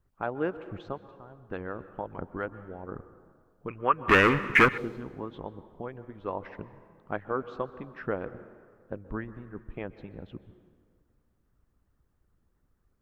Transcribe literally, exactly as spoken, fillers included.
I lived for some time there upon my bread and water, when one day, just as it was on the point of exhaustion, I heard something tread, and breathing or panting as it